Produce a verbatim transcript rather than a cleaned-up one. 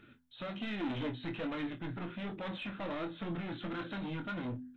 Só que, já que você quer mais hipertrofia, eu posso te falar sobre, sobre essa linha também.